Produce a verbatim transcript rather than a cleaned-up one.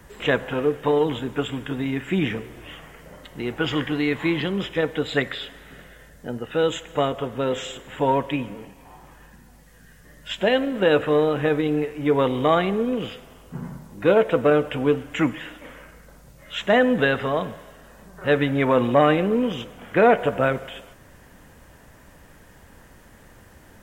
chapter of Paul's epistle to the Ephesians. The epistle to the Ephesians, chapter six, and the first part of verse fourteen. Stand therefore, having your loins girt about with truth. Stand therefore, having your loins girt about